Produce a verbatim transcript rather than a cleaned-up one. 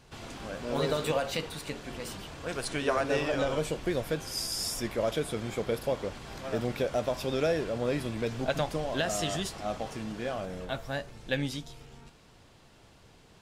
Ouais. On ouais. est dans du Ratchet, tout ce qui est de plus classique. Oui, parce qu'il y a la, la, euh... la vraie surprise en fait, c'est que Ratchet soit venu sur P S trois quoi. Voilà. Et donc à partir de là, à mon avis, ils ont dû mettre beaucoup Attends, de temps là, à, juste... à apporter l'univers. Et... Après, la musique.